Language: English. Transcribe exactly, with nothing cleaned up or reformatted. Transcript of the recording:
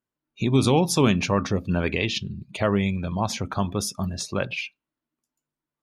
He was also in charge of navigation, carrying the master compass on his sledge.